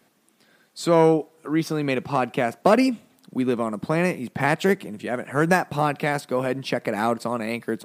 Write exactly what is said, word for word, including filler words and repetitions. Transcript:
So, I recently made a podcast buddy. We Live on a Planet. He's Patrick, and if you haven't heard that podcast, go ahead and check it out. It's on Anchor. It's